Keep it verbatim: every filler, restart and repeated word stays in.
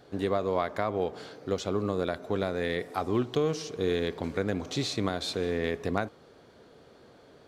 llevado a cabo los alumnos de la Escuela de Adultos, eh, comprende muchísimas eh, temáticas.